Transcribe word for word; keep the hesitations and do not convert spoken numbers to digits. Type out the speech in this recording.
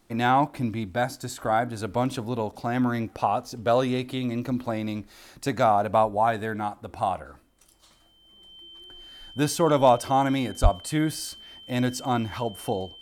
now can be best described as a bunch of little clamoring pots, belly aching and complaining to God about why they're not the potter. This sort of autonomy, it's obtuse and it's unhelpful